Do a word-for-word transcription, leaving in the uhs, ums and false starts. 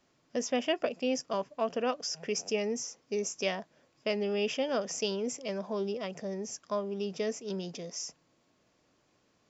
A special practice of Orthodox Christians is their veneration of saints and holy icons or religious images.